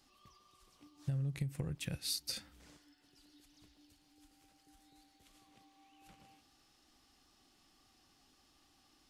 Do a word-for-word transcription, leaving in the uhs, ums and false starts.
I'm looking for a chest.